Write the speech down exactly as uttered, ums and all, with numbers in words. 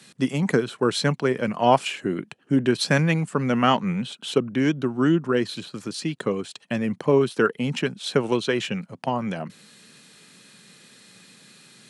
The Incas were simply an offshoot who, descending from the mountains, subdued the rude races of the seacoast and imposed their ancient civilization upon them.